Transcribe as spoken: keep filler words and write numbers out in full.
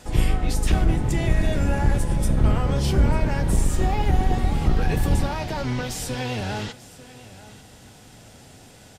Each time it didn't last, so I'ma try not to say it, but it feels like I must say it.